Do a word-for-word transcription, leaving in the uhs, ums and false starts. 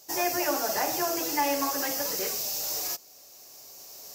舞踊の代表的な演目の一つです。